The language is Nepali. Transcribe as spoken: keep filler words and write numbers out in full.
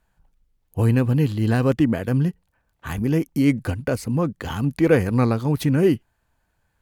होइन भने लीलावती म्याडमले हामीलाई एक घन्टासम्म घामतिर हेर्न लगाउँछिन् है।